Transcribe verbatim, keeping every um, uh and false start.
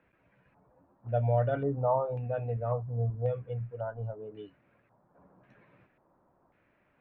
The model is now in the Nizam's Museum in Purani Haveli.